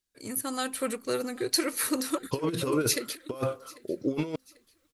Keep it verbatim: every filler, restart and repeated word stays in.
İnsanlar çocuklarını götürüp bunu Tabii tabii. çekiyor. Bak o- onu